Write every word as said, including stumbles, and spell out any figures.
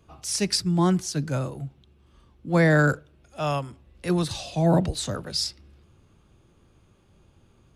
six months ago where um, it was horrible service.